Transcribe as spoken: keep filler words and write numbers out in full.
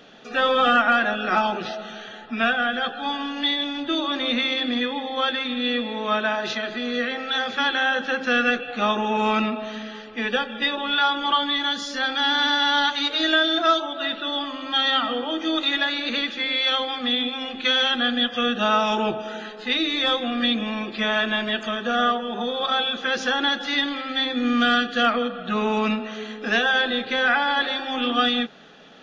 استوى على العرش ما لكم من دونه من ولي ولا شفيع أفلا تتذكرون يدبر الأمر من السماء إلى الأرض ثم يعرج إليه في يوم كان مقداره في يوم كان مقداره ألف سنة مما تعدون ذلك عالم الغيب